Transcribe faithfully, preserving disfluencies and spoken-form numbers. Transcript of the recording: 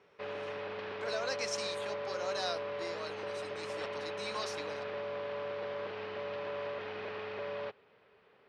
Pero la verdad que sí, yo por ahora veo algunos indicios positivos y bueno,